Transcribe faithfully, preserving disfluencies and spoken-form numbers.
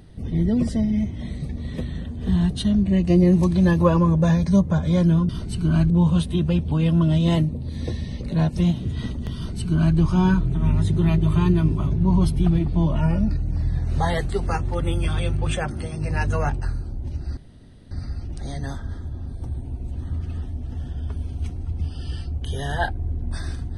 Dulce. At syempre, ganyan po ginagawa ang mga bahay at lupa. Ayan o. Sigurado buhos tibay po yung mga yan. Grabe. Sigurado ka, nakakasigurado ka na buhos tibay po ang bahay at lupa po ninyo. Ayun po siya kanyang ginagawa. Ayan o. Kaya